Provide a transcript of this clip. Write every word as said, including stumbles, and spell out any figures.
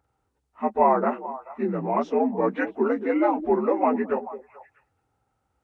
அப்பாடா, இந்த மாசம் பட்ஜெட்குள்ள எல்லா பொருளும் வாங்கிட்டோம்.